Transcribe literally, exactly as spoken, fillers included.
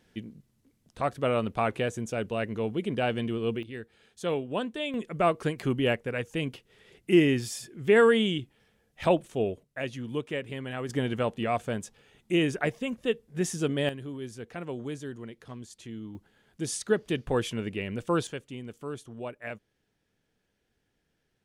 You talked about it on the podcast, Inside Black and Gold. We can dive into it a little bit here. So one thing about Klint Kubiak that I think is very helpful as you look at him and how he's going to develop the offense is I think that this is a man who is a kind of a wizard when it comes to the scripted portion of the game, the first fifteen, the first whatever.